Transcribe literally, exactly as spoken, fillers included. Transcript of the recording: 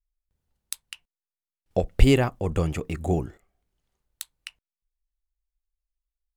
Opira odonjo e gol.